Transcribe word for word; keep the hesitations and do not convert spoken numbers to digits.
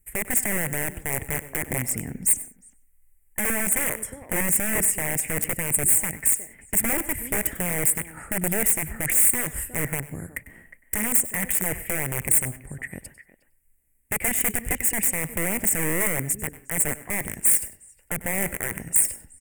focused on review applied by art museums. As a result, the museum series from two thousand six is one of the few times that her use of herself in her work does actually feel like a self-portrait. Because she depicts herself not as a muse, but as an artist, a black artist.